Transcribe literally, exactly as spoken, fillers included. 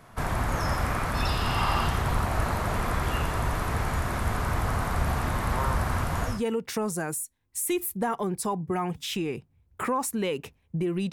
Yellow trousers, sits down on top brown chair, cross leg, dey read